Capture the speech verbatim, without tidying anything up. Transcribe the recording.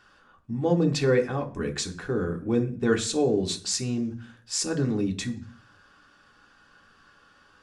Momentary outbreaks occur when their souls seem suddenly to